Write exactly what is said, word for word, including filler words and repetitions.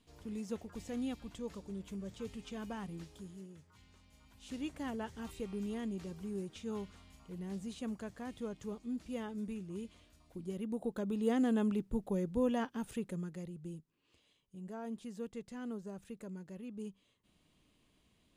tulizokukusanyia kutoka kwenye chumba chetu cha habari wiki hii. Shirika la Afya Duniani W H O linaanzisha mkakati wa hatua mpya mbili kujaribu kukabiliana na mlipuko wa Ebola Afrika Magharibi. Ingawa nchi zote tano za Afrika Magharibi